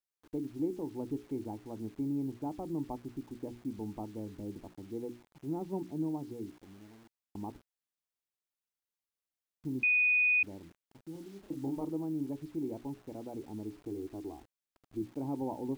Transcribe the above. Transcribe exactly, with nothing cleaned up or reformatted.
Keď vzlietol z leteckej základne Tinian v západnom Pacifiku ťažký bombardér bé dvadsaťdeväť s názvom Enola Gay a matka asi hodiny pred bombardovaním zachytili japonské radary americké lietadlá. Výstraha bola